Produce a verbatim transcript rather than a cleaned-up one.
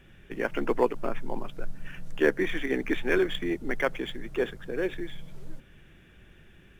Για αυτό είναι το πρώτο που να θυμόμαστε. Και επίσης η Γενική Συνέλευση με κάποιες ειδικές εξαιρέσεις